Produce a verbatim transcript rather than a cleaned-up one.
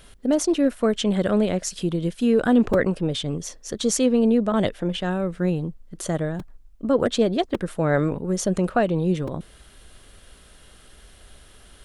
The messenger of fortune had only executed a few unimportant commissions, such as saving a new bonnet from a shower of rain, et cetera, but what she had yet to perform was something quite unusual.